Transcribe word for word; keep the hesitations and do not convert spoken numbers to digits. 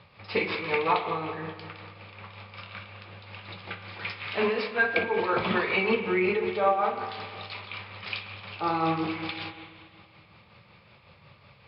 Takes me a lot longer. And this method will work for any breed of dog. Um,